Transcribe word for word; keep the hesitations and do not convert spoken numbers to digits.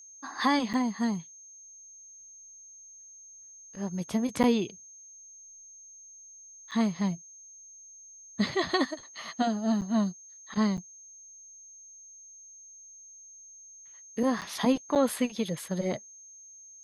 はいはいはい。うわ、めちゃめちゃいい。はいはい。うんうんうん。はい。うわ、最高すぎる、それ。